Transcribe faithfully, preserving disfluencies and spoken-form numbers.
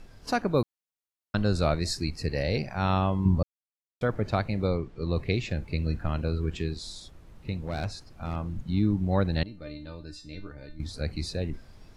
talk about condos obviously today. Um, let's start by talking about the location of Kingly Condos, which is King West. Um, you more than anybody know this neighborhood. You, like you said,